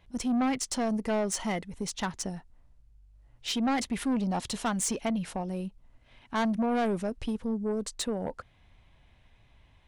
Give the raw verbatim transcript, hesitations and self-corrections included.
but he might turn the girl's head with his chatter. She might be fool enough to fancy any folly, and moreover people would talk.